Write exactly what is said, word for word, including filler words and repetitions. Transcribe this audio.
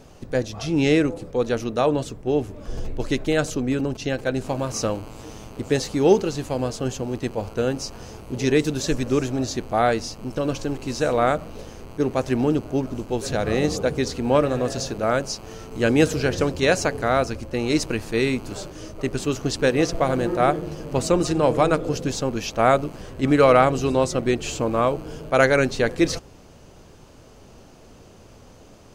Pede dinheiro que pode ajudar o nosso povo, porque quem assumiu não tinha aquela informação. E penso que outras informações são muito importantes, o direito dos servidores municipais. Então nós temos que zelar pelo patrimônio público do povo cearense, daqueles que moram nas nossas cidades. E a minha sugestão é que essa casa, que tem ex-prefeitos, tem pessoas com experiência parlamentar, possamos inovar na Constituição do Estado e melhorarmos o nosso ambiente institucional para garantir aqueles que